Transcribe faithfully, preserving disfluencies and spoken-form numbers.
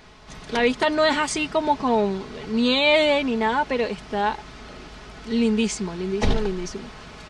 La vista no es así como con nieve ni nada, pero está lindísimo, lindísimo, lindísimo.